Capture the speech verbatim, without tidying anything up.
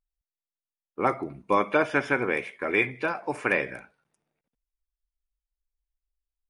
La compota se serveix calenta o freda.